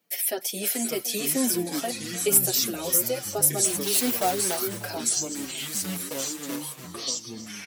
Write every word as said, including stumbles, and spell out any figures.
Vertiefende Tiefensuche ist das Schlauste, was man in diesem Fall machen kann.